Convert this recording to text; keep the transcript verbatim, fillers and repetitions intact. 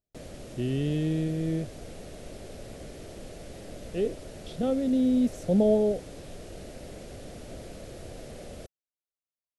へえ。え、ちなみに、その、